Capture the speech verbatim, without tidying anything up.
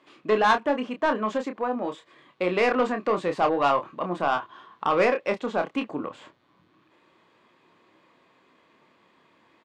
de la acta digital. No sé si podemos eh, leerlos entonces, abogado. Vamos a, a ver estos artículos.